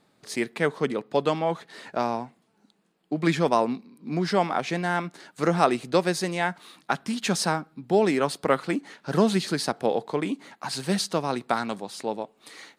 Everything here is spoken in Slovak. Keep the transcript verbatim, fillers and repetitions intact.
cirkev, chodil po domoch, ubližoval mužom a ženám, vrhal ich do väzenia a tí, čo sa boli rozprchli, rozišli sa po okolí a zvestovali Pánovo slovo.